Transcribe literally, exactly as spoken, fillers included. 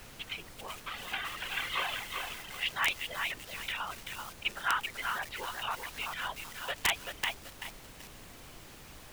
Im Rahmen des Naturparks wird ein